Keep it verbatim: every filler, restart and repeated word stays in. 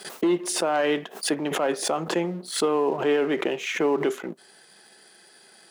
Each side signifies something, so here we can show different